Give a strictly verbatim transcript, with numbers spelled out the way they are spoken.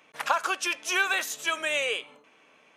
How could you do this to me?